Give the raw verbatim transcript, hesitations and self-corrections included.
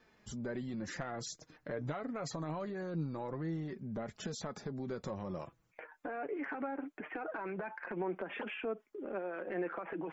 در این نشست در رسانه‌های نروژ در چه سطح بوده تا حالا؟ این خبر بسیار اندک منتشر شد، انعکاس